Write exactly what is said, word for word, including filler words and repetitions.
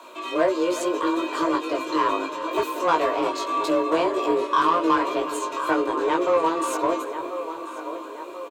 We're using our collective power, the Flutter Edge, to win in our markets from the number one sports